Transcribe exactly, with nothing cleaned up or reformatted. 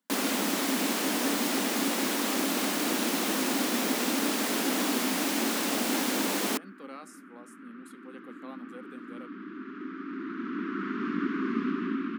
Tento raz vlastne musím poďakovať chalanom z er dé em Garage.